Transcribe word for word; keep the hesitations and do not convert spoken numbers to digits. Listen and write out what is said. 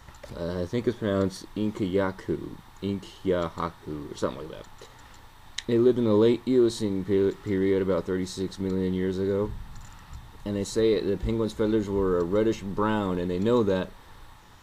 Uh, I think it's pronounced Inkayaku, Inkayahaku, or something like that. They lived in the late Eocene period, about thirty-six million years ago. And they say the penguin's feathers were a reddish brown, and they know that